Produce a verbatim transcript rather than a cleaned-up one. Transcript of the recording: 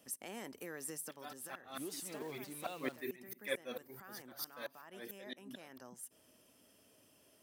and irresistible desserts. fifty-three percent with Prime on all body care and candles.